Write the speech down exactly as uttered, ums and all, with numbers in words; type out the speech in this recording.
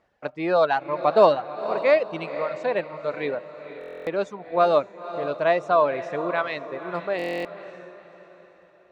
partido la rompa toda. Porque tiene que conocer el mundo River. Pero es un jugador que lo traes ahora y seguramente en unos meses